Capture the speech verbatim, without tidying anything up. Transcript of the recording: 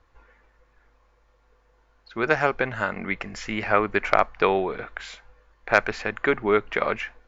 So with a helping hand we can see how the trapdoor works. Pepper said, "Good work, George."